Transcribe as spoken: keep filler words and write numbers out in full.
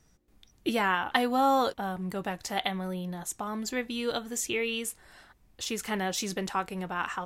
Yeah, I will um, go back to Emily Nussbaum's review of the series. She's kind of, she's been talking about how